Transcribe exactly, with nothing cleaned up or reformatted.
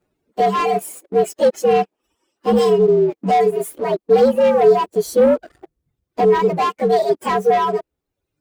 they had us this picture, and then there was this like laser where you had to shoot, and on the back of it, it tells where all the